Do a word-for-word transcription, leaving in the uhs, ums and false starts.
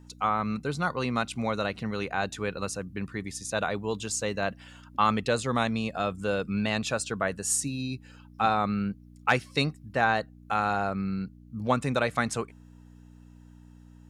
Um, there's not really much more that I can really add to it unless I've been previously said. I will just say that um, it does remind me of the Manchester by the Sea. Um, I think that um, one thing that I find so